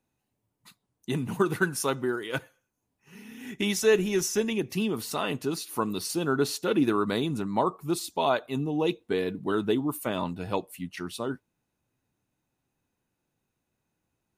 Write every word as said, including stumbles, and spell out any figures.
in northern Siberia. He said he is sending a team of scientists from the center to study the remains and mark the spot in the lake bed where they were found to help future search.